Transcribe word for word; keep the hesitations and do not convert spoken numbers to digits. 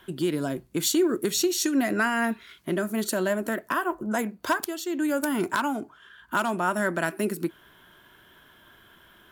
Get it? Like if she if she's shooting at nine and don't finish till eleven thirty, I don't like pop your shit, do your thing. I don't I don't bother her, but I think it's because